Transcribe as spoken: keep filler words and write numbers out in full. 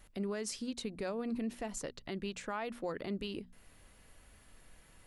And was he to go and confess it, and be tried for it, and be